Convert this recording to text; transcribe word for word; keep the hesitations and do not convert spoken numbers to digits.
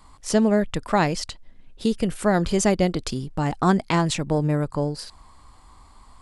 Similar to Christ, he confirmed his identity by unanswerable miracles.